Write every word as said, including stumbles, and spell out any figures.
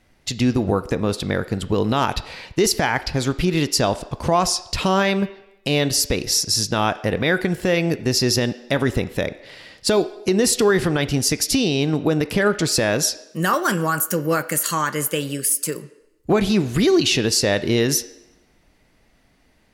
to do the work that most Americans will not. This fact has repeated itself across time and space. This is not an American thing. This is an everything thing. So in this story from nineteen sixteen, when the character says, "No one wants to work as hard as they used to," what he really should have said is,